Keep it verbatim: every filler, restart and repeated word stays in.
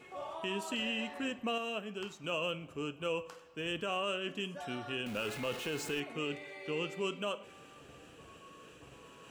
His secret mind as none could know. They dived into him as much as they could. George would not